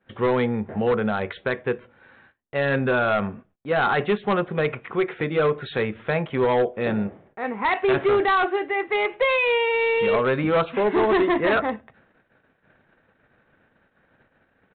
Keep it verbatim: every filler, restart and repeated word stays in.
growing more than I expected. And um, yeah, I just wanted to make a quick video to say thank you all and and happy two thousand fifteen. You already was forgotten, yeah.